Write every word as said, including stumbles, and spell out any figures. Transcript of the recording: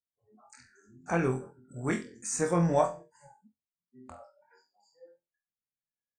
Allô, oui, c'est re-moi.